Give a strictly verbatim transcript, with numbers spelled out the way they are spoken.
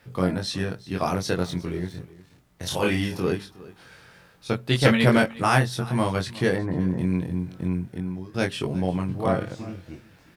går ind og siger, I rettesætter sin kollega til. Jeg tror lige, du ved ikke. Så det kan så man ikke kan man, nej, så kan man jo risikere en, en, en, en, en modreaktion, hvor man går...